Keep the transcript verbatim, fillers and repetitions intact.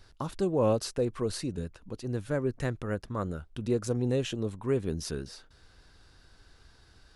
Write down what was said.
Afterwards they proceeded, but in a very temperate manner, to the examination of grievances.